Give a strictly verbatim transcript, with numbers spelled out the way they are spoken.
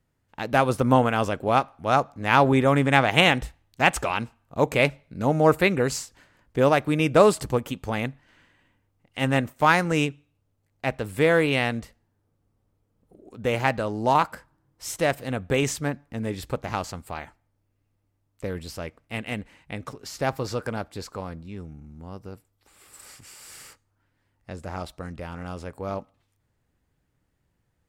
that was the moment I was like, well, well, now we don't even have a hand. That's gone. Okay, no more fingers. Feel like we need those to play, keep playing. And then finally, at the very end, they had to lock Steph in a basement, and they just put the house on fire. They were just like, and and and Steph was looking up, just going, "You mother," as the house burned down. And I was like, well,